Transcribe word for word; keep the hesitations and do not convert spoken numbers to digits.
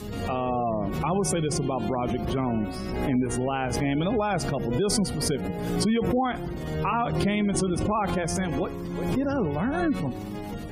Uh, I would say this about Broderick Jones in this last game, in the last couple, this one specific. To your point, I came into this podcast saying, what, what did I learn from him?